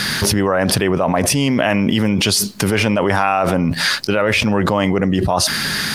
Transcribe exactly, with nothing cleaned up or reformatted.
to be where I am today without my team. And even just the vision that we have and the direction we're going wouldn't be possible